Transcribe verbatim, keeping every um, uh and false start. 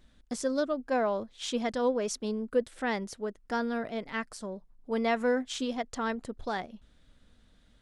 As a little girl, she had always been good friends with Gunnar and Axel whenever she had time to play.